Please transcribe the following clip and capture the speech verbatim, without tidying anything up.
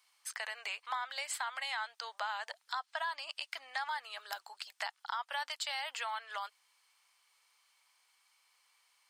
ਇਸ ਕਰਨ ਦੇ ਮਾਮਲੇ ਸਾਹਮਣੇ ਆਉਣ ਤੋਂ ਬਾਅਦ ਆਪਰਾ ਨੇ ਇੱਕ ਨਵਾਂ ਨਿਯਮ ਲਾਗੂ ਕੀਤਾ। ਆਪਰਾ ਦੇ ਚੇਅਰ ਜੌਨ ਲੌਨ